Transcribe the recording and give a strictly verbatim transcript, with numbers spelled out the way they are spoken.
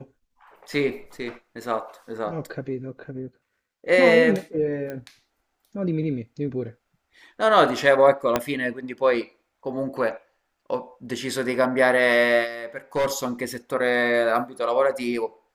Sì, sì, esatto, Ho esatto. capito, ho capito. No, io E... invece... No, dimmi, dimmi, dimmi pure. No, no, dicevo, ecco, alla fine, quindi poi comunque ho deciso di cambiare percorso anche settore, ambito lavorativo.